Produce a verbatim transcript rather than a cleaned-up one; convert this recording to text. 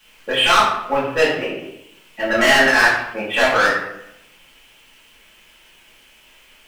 The shop was busy, and the man asked me, "Shepherd,